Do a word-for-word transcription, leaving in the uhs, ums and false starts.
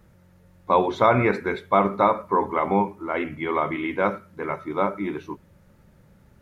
Pausanias de Esparta proclamó la inviolabilidad de la ciudad y de sus